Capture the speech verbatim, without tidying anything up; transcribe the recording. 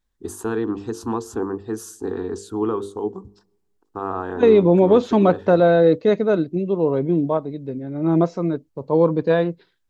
السالري من حيث مصر، من حيث آه، السهولة والصعوبة، فيعني طيب هما ممكن بص، هما ألفين واحد. التلا كده كده الاتنين دول قريبين من بعض جدا. يعني انا مثلا التطور بتاعي